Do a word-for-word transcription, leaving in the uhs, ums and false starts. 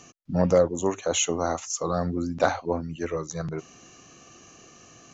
مادر بزرگ هشتاد و هفت ساله‌ام روزی ده بار میگه راضیم بره